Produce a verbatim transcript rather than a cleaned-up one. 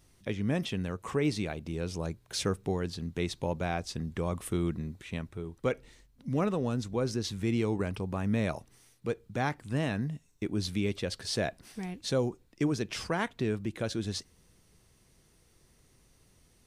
As you mentioned, there are crazy ideas like surfboards and baseball bats and dog food and shampoo. But one of the ones was this video rental by mail. But back then, it was V H S cassette. Right. So it was attractive because it was this